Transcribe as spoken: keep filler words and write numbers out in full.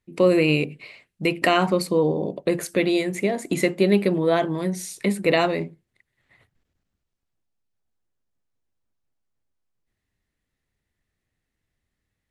tipo de, de casos o experiencias y se tiene que mudar, ¿no? Es, es grave.